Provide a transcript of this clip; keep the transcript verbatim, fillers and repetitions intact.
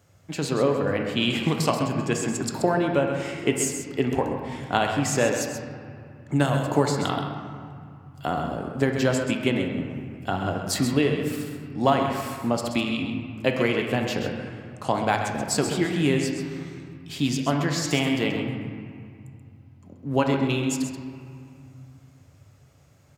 Are over, and he looks off into the distance. It's corny, but it's important. Uh, he says, no, of course not. Uh, they're just beginning. Uh, to live, life must be a great adventure. Calling back to that. So here he is. He's understanding what it means to